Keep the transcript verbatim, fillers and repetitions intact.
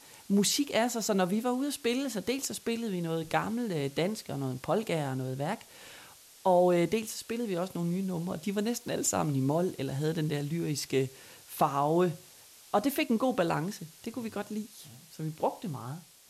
musik er så, så når vi var ude at spille, så dels så spillede vi noget gammelt dansk og noget polka og noget værk, og øh, dels så spillede vi også nogle nye numre, og de var næsten alle sammen i mol, eller havde den der lyriske farve, og det fik en god balance. Det kunne vi godt lide, så vi brugte det meget.